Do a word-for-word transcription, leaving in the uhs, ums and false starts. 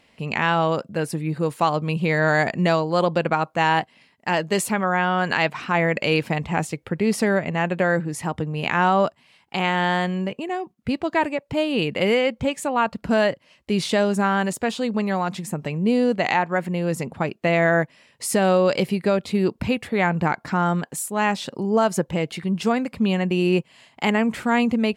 out. Those of you who have followed me here know a little bit about that. Uh, this time around, I've hired a fantastic producer and editor who's helping me out. And, you know, people got to get paid. It, it takes a lot to put these shows on, especially when you're launching something new. The ad revenue isn't quite there. So if you go to patreon.com slash loves a pitch, you can join the community. And I'm trying to make